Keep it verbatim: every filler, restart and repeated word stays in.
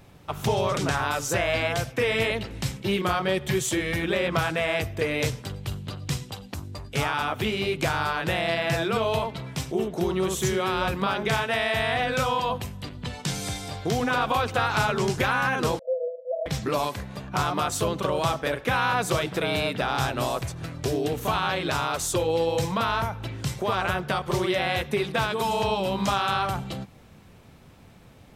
Fornasette, imame tu sulle manette. E a Viganello, un cugno su al manganello. Una volta a Lugano, block, a ma son trova per caso ai tridanot. U fai la somma, quaranta proiettili da gomma.